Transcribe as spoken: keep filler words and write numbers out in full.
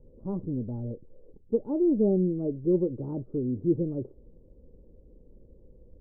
talking about it. But other than, like, Gilbert Gottfried, who's in, like,